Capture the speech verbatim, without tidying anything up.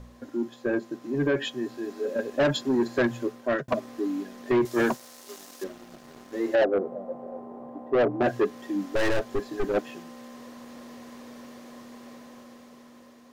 The group says that the introduction is, is an absolutely essential part of the uh, paper. And, uh, they have a, a detailed method to write up this introduction.